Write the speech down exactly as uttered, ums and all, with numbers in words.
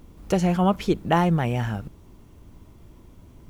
จะใช้คำว่าผิดได้ไหมอะครับ